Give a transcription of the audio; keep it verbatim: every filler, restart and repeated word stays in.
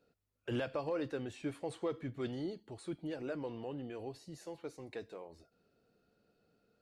La parole est à Monsieur François Pupponi, pour soutenir l'amendement numéro six cent soixante-quatorze.